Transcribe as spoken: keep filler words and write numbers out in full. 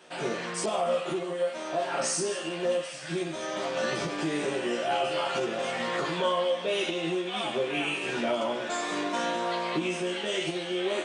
Start a career, and I was sitting next to you. Looking in your eyes, my dear. Come on, baby, who you waiting on? He's been making you wait.